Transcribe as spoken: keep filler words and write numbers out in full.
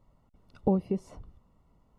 офис